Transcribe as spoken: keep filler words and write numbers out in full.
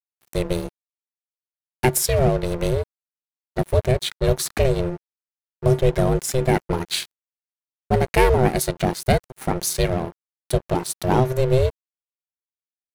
D B. At zero D B, the footage looks clean, but we don't see that much. When the camera is adjusted from zero to plus twelve D B,